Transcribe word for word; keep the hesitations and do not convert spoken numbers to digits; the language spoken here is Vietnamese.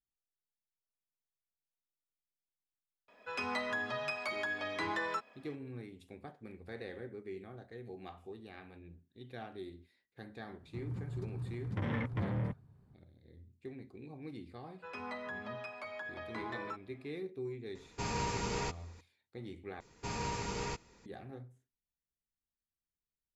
Nói chung thì phong cách mình cũng phải đẹp ấy, bởi vì nó là cái bộ mặt của già mình, ít ra thì khang trang một xíu, sáng sủa một xíu. Đó. Ờ, chung thì cũng không có gì khó ấy. Ừ. Thì tôi nghĩ là mình thiết kế tôi thì ờ, cái gì cũng làm giản thôi.